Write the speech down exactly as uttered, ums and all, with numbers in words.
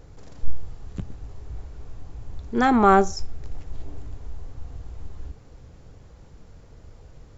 намаз